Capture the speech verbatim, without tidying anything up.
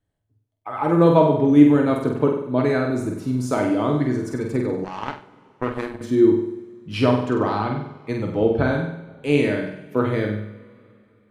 I don't know if I'm a believer enough to put money on him as the team Cy Young because it's going to take a lot for him to jump Duran in the bullpen and for him